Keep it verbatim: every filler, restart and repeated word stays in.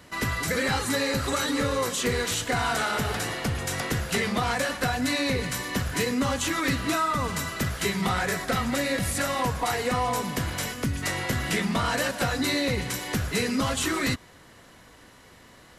Грязных, вонючих шкарах кимарят они и ночью, и днем. Кимарят, а мы все поем. Кимарят они и ночью, и